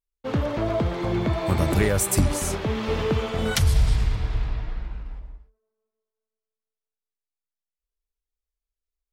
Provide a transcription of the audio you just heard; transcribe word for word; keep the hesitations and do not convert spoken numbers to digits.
und Andreas Thies.